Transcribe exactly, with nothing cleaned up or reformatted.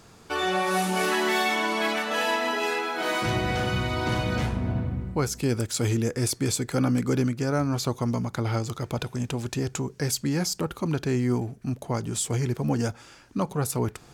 Wasikia idhaa Kiswahili ya S B S ukiwa na Migode Migera, na nasa kwamba makala hayo ukapata kwenye tovuti yetu s b s dot com dot a u mkwaju Swahili pamoja na ukurasa wetu